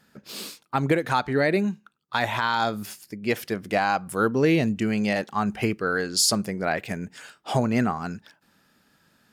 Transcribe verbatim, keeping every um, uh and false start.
I'm good at copywriting. I have the gift of gab verbally, and doing it on paper is something that I can hone in on.